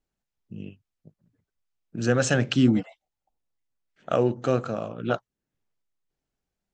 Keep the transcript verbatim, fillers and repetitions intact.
مم. زي مثلا الكيوي او الكاكا، لا.